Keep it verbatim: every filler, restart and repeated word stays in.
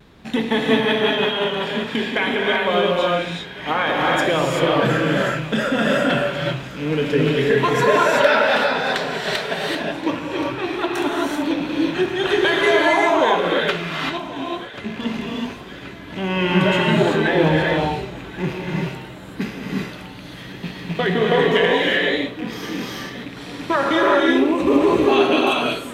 Back in that lunch. All right, let's go. I'm gonna take it here. Are you okay? Are you?